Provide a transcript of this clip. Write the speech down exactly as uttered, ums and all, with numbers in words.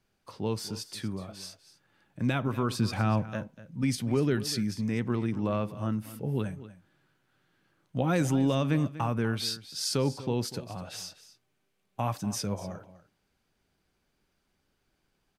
closest to us. And that reverses how at least Willard sees neighborly love unfolding. Why is loving others so close to us often so hard?